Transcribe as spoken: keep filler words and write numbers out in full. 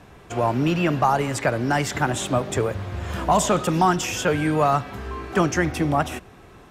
Well, medium body, it's got a nice kind of smoke to it. Also to munch, so you uh, don't drink too much.